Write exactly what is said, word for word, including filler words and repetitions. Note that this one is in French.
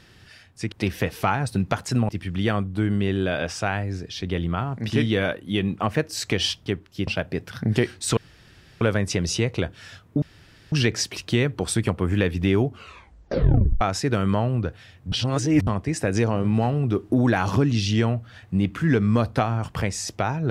que tu es fait faire. C'est une partie de mon... Tu es publié en deux mille seize chez Gallimard. Puis, okay. euh, il y a une... en fait, ce que je... qui est un chapitre okay. sur le vingtième siècle où, où j'expliquais, pour ceux qui n'ont pas vu la vidéo, passer d'un monde chanté, c'est-à-dire un monde où la religion n'est plus le moteur principal,